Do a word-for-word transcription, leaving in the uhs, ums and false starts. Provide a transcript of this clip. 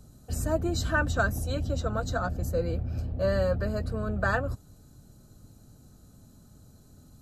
درصدش هم شانسیه که شما چه آفیسری بهتون برمیخوره.